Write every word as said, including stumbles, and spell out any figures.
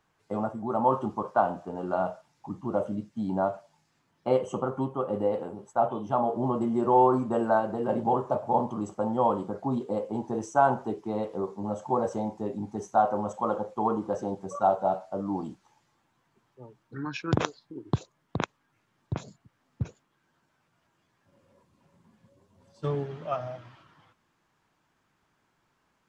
è una figura molto importante nella cultura filippina e soprattutto ed è stato, diciamo, uno degli eroi della, della rivolta contro gli spagnoli, per cui è, è interessante che una scuola sia intestata, una scuola cattolica sia intestata a lui. So uh,